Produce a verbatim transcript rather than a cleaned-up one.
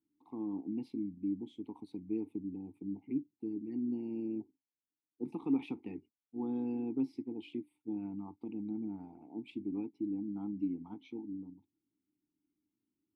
آه، الناس اللي بيبُصّوا طاقة سلبية في ال في المحيط، لإن الطاقة الوحشة بتاعتي. وبس كده يا شريف، أنا هاضطر إن أنا أمشي دلوقتي لإن عندي ميعاد شغل.